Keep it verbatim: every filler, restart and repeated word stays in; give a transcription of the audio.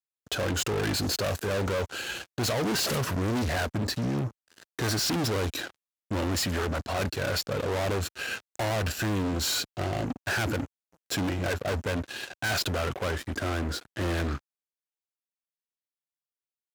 telling stories and stuff, they all go, does all this stuff really happen to you? Because it seems like, well, at least if you heard my podcast, that a lot of odd things um, happen to me. I've, I've been asked about it quite a few times, and